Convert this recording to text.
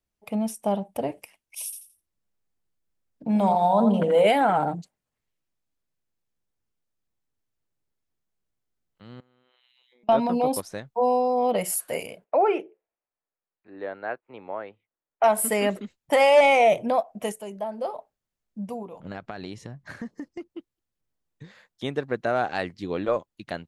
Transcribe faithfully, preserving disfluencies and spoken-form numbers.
¿Que en Star Trek? No, ni idea. Mm, yo tampoco Vámonos sé. por este. ¡Uy! Leonard Nimoy. Acerté. No, te estoy dando duro. Una paliza. ¿Quién interpretaba al gigoló y cantante